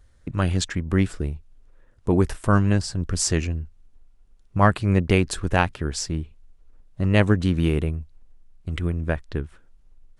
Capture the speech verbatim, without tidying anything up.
my history briefly, but with firmness and precision, marking the dates with accuracy and never deviating into invective.